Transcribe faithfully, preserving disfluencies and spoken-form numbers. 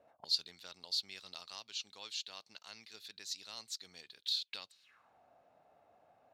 Außerdem werden aus mehreren arabischen Golfstaaten Angriffe des Irans gemeldet. Dazu